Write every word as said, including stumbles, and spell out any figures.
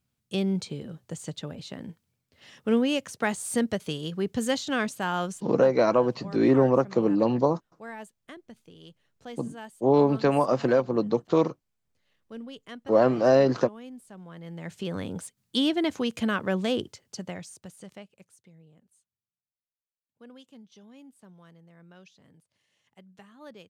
into the situation. When we express sympathy, we position ourselves وراجع رابط الدويل ومركب اللمبة whereas empathy places us وقمت موقف العيال للدكتور. When we empathize, join someone in their feelings, even if we cannot relate to their specific experience. When we can join someone in their emotions and validate